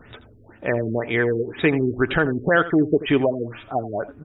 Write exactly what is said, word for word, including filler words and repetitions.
and that you're seeing these returning characters that you love uh,